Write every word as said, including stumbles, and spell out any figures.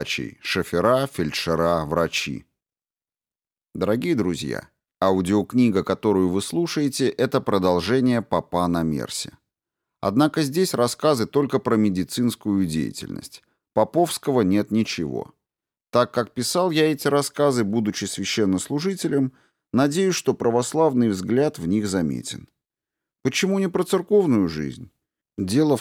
шофера, фельдшера, врачи. Дорогие друзья, аудиокнига, которую вы слушаете, это продолжение «Попа на Мерсе». Однако здесь рассказы только про медицинскую деятельность. Поповского нет ничего. Так как писал я эти рассказы, будучи священнослужителем, надеюсь, что православный взгляд в них заметен. Почему не про церковную жизнь? Дело в